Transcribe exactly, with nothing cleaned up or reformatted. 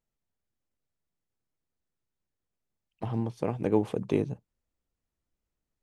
محمد صلاح ده جابه في قد ايه ده؟